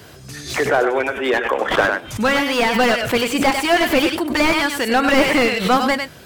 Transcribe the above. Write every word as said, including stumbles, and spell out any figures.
¿Qué tal? Buenos días, ¿cómo están? Buenos días, bueno, felicitaciones, feliz cumpleaños en nombre de Bob.